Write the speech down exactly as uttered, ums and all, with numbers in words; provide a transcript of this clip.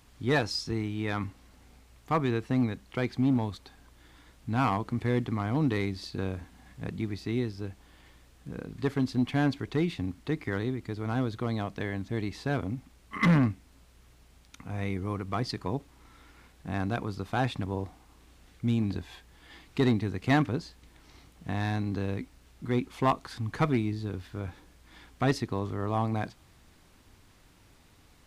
Yes, the um, probably the thing that strikes me most now compared to my own days uh, at U B C is the uh, difference in transportation, particularly because when I was going out there in thirty-seven I rode a bicycle, and that was the fashionable means of getting to the campus, and uh, great flocks and coveys of uh, bicycles were along that